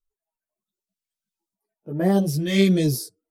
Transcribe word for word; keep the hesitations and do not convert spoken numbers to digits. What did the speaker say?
The man's name is